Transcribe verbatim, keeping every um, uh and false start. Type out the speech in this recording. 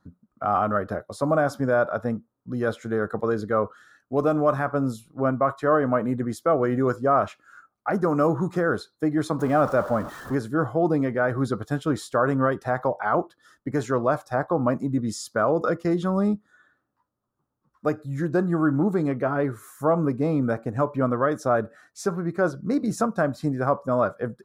uh, on right tackle. Someone asked me that, I think, yesterday or a couple of days ago. Well, then what happens when Bakhtiari might need to be spelled? What do you do with Yash? I don't know. Who cares? Figure something out at that point. Because if you're holding a guy who's a potentially starting right tackle out because your left tackle might need to be spelled occasionally, like you're then you're removing a guy from the game that can help you on the right side simply because maybe sometimes he needs to help you on the left. If